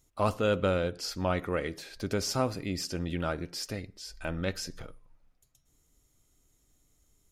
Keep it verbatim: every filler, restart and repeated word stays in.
Other birds migrate to the southeastern United States and Mexico.